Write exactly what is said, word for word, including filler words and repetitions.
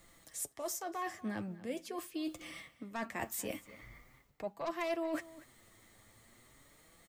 sposobach na byciu fit w wakacje. Pokochaj ruch.